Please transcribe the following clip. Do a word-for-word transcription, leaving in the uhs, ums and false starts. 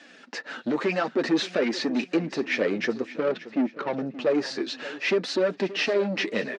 Looking up at his face in the interchange of the first few commonplaces, she observed a change in it.